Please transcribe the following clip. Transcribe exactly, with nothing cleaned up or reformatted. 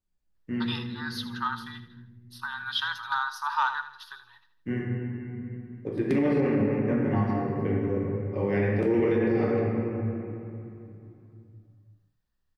مم. ناس ومش عارف ايه. بس يعني انا شايف، انا الصراحه عجبني الفيلم يعني. مم. طب تديله مثلا كام من عشرة الفيلم ده، أو يعني التجربة اللي أنت عملتها؟